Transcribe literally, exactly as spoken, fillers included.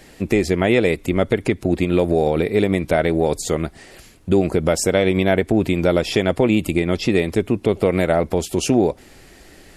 Intese mai eletti, ma perché Putin lo vuole, elementare Watson. Dunque basterà eliminare Putin dalla scena politica in Occidente e tutto tornerà al posto suo.